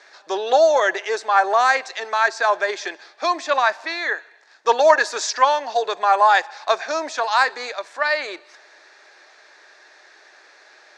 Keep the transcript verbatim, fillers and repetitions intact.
The Lord is my light and my salvation. Whom shall I fear? The Lord is the stronghold of my life. Of whom shall I be afraid?